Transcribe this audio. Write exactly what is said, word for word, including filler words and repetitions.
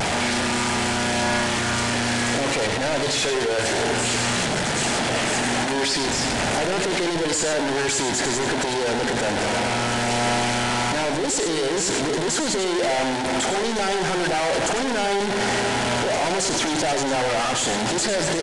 Okay, now I get to show you the rear seats. I don't think anybody sat in the rear seats because look at the uh, look at them. Now this is this was a um, twenty-nine hundred dollar, twenty-nine, well, almost a three thousand dollar option. This has the